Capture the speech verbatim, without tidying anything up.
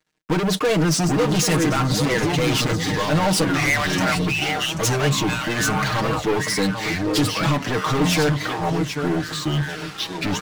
But it was great. There's this lovely sense of atmosphere and occasion, and also parents are really using comic books and just popular culture. Comic books and just